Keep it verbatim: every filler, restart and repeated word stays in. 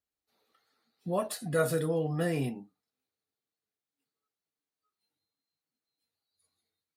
What does it all mean?